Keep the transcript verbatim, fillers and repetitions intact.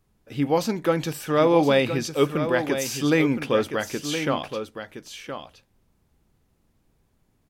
He wasn't going to throw away his open bracket sling, close brackets, shot.